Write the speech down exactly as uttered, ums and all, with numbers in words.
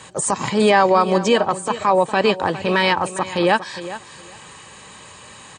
الصحية ومدير الصحة وفريق الحماية الصحية.